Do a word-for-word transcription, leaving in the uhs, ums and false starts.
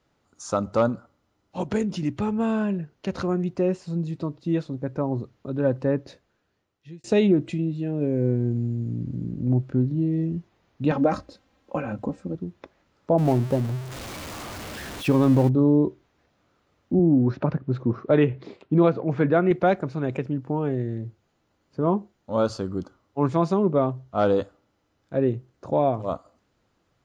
Santon. Oh, Bent, il est pas mal. quatre-vingts de vitesse, soixante-dix-huit en tir, soixante-quatorze de la tête. J'essaye le Tunisien euh, Montpellier. Gerbart. Oh la coiffure et tout. Pas en montagne. Girondin de Bordeaux. Ouh, Spartak Moscou. Allez, il nous reste, on fait le dernier pack, comme ça on est à quatre mille points et... C'est bon? Ouais, c'est good. On le fait ensemble ou pas? Allez. Allez, trois. Ouais.